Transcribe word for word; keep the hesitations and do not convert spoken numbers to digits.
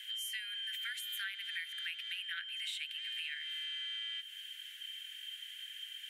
Soon, the first sign of an earthquake may not be the shaking of the earth.